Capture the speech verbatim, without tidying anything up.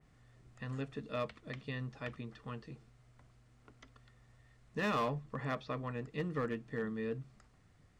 and lift it up, again typing twenty. Now perhaps I want an inverted pyramid,